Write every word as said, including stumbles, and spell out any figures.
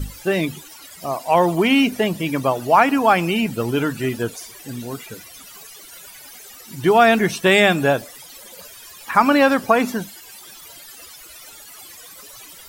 think, uh, are we thinking about, why do I need the liturgy that's in worship? Do I understand that? How many other places?